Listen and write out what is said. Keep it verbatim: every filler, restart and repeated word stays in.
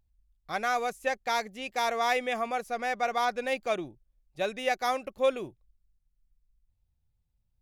अनावश्यक कागजी कार्रवाइमे हमर समय बर्बाद नहि करू। जल्दी अकाउंट खोलू!